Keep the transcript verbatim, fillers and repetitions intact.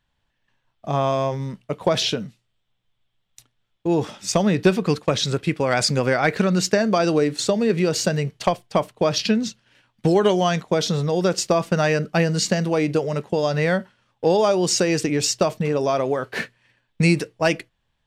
Um, a question. Ooh, so many difficult questions that people are asking over here. I could understand, by the way, if so many of you are sending tough, tough questions, borderline questions and all that stuff, and I, I understand why you don't want to call on air. All I will say is that your stuff need a lot of work. Need, like,